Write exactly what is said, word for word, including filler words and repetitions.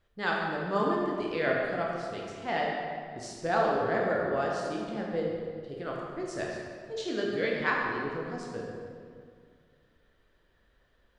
Now, from the moment that the Arab cut off the snake's head, the spell, or whatever it was, seemed to have been taken off the princess, and she lived very happily with her husband.